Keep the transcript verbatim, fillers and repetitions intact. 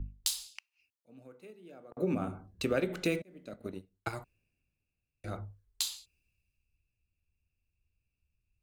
Omu hoteri y'abaguma tibari kuteeka ebitakuri aha